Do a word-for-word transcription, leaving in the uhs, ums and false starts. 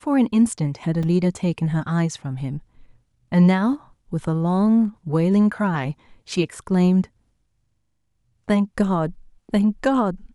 For an instant had Alida taken her eyes from him, and now, with a long, wailing cry, she exclaimed, "Thank God, thank God,